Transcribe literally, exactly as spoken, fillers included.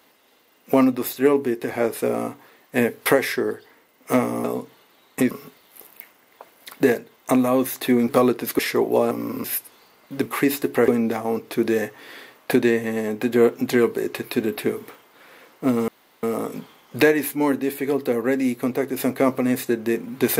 one of those drill bit has a, a pressure uh, that allows to impel it to show um, decrease the pressure going down to the to the the drill bit to the tube. Uh, uh, that is more difficult. I already contacted some companies that they, they